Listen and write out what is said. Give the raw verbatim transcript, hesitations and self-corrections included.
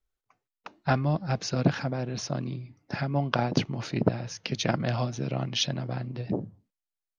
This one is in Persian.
اما ابزار خبررسانی همانقدر مفید است که جمع حاضران شنونده.